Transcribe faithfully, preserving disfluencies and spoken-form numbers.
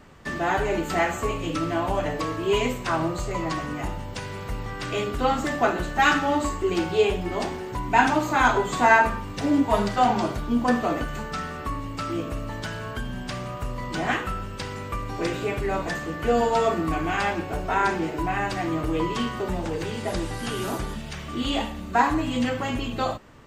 va a realizarse en una hora, de diez a once de la mañana. Entonces, cuando estamos leyendo, vamos a usar un contómetro. Un contómetro. Bien. ¿Ya? Por ejemplo, acá estoy yo, mi mamá, mi papá, mi hermana, mi abuelito, mi abuelita, mi tío. Y vas leyendo el cuentito